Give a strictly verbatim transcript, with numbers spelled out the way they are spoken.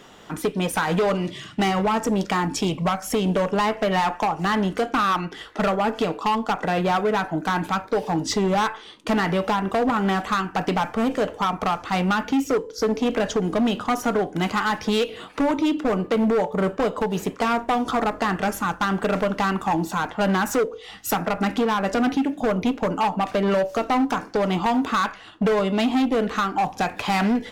สามสิบเมษายนแม้ว่าจะมีการฉีดวัคซีนโดสแรกไปแล้วก่อนหน้านี้ก็ตามเพราะว่าเกี่ยวข้องกับระยะเวลาของการฟักตัวของเชื้อขณะเดียวกันก็วางแนวทางปฏิบัติเพื่อให้เกิดความปลอดภัยมากที่สุดซึ่งที่ประชุมก็มีข้อสรุปนะคะอาทิผู้ที่ผลเป็นบวกหรือป่วยโควิด สิบเก้า ต้องเข้ารับการรักษาตามกระบวนการของสาธารณสุขสำหรับนักกีฬาและเจ้าหน้าที่ทุกคนที่ผลออกมาเป็นลบก็ต้องกักตัวในห้องพักโดยไม่ให้เดินทางออกจากแคมป์